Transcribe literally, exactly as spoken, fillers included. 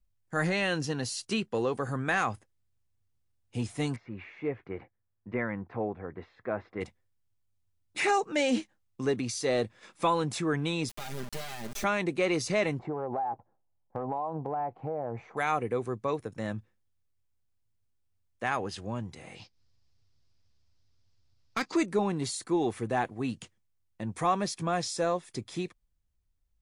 her hands in a steeple over her mouth. "He thinks he's shifted," Darren told her, disgusted. "Help me," Libby said, falling to her knees by her dad, trying to get his head into her lap. Her long black hair shrouded over both of them. That was one day. I quit going to school for that week and promised myself to keep